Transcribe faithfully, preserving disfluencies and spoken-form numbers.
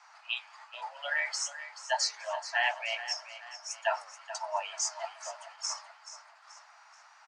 in rollers, industrial fabrics, stuffed toys, and products.